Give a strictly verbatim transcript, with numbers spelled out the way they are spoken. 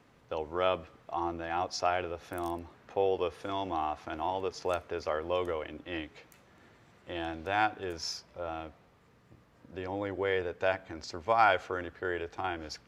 They'll rub on the outside of the film, pull the film off, and all that's left is our logo in ink. And that is uh, the only way that that can survive for any period of time is